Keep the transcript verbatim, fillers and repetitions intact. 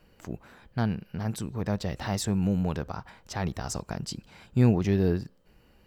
服。那男主回到家里，他还是会默默的把家里打扫干净，因为我觉得